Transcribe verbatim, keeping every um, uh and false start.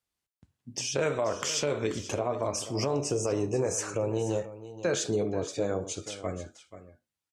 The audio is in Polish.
Drzewa, krzewy i trawa, służące za jedyne schronienie, też nie ułatwiają przetrwania.